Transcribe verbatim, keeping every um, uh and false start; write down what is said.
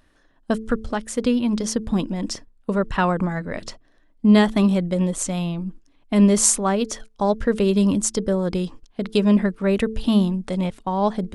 of perplexity and disappointment overpowered Margaret. Nothing had been the same, and this slight, all-pervading instability had given her greater pain than if all had